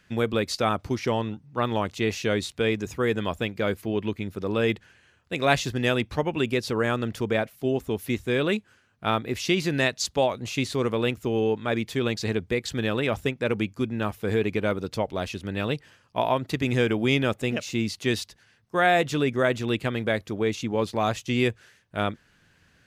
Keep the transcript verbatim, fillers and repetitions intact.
Webb Star, Push On, Run Like Jess, Show Speed. The three of them, I think, go forward looking for the lead. I think Lashes Manelli probably gets around them to about fourth or fifth early. Um, if she's in that spot and she's sort of a length or maybe two lengths ahead of Bex Manelli, I think that'll be good enough for her to get over the top, Lashes Manelli. I'm tipping her to win. I think yep. she's just gradually, gradually coming back to where she was last year. Um,